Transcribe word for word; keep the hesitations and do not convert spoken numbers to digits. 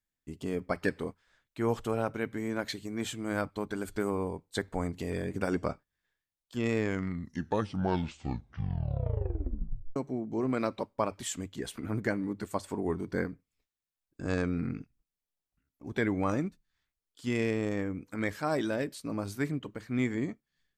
και πακέτο και όχι τώρα πρέπει να ξεκινήσουμε από το τελευταίο checkpoint και, και τα λοιπά. Και υπάρχει μάλιστα όπου μπορούμε να το παρατήσουμε εκεί, ας πούμε, να μην κάνουμε ούτε fast forward ούτε, ε, ούτε rewind, και με highlights να μας δείχνει το παιχνίδι